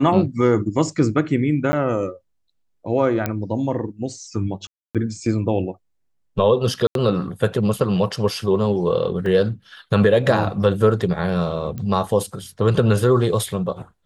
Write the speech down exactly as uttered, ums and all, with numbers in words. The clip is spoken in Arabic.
مم. نقعد بفاسكيز باك يمين ده. هو يعني مدمر نص الماتش السيزون ده والله. ما هو المشكله ان فاكر مثلا ماتش برشلونه و- والريال كان بيرجع اه فالفيردي مع مع فاسكس. طب انت منزله ليه اصلا بقى؟